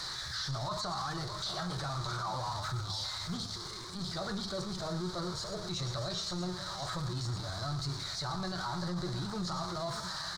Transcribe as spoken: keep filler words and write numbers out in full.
Schnauzer alle kerniger und rauer auf mich. Nicht, ich glaube nicht, dass mich da nur das optisch enttäuscht, sondern auch vom Wesen her. Und sie, sie haben einen anderen Bewegungsablauf.